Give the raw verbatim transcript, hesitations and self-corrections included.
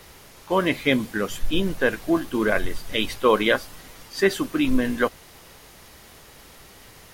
Con ejemplos interculturales e historias se suprimen los